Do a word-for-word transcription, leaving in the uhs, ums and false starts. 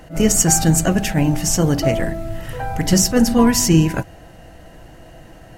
the assistance of a trained facilitator. Participants will receive a